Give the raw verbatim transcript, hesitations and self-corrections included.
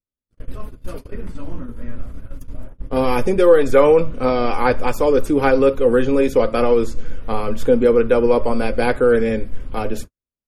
It's tough to tell. Were they in zone or man on that? Uh, I think they were in zone. Uh, I, I saw the two high look originally, so I thought I was um, just going to be able to double up on that backer and then uh, just